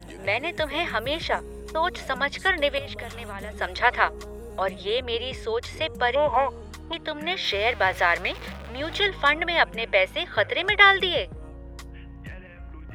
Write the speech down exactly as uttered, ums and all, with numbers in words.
मैंने तुम्हें हमेशा सोच समझकर निवेश करने वाला समझा था और ये मेरी सोच से परे है कि तुमने शेयर बाजार में म्यूचुअल फंड में अपने पैसे खतरे में डाल दिए।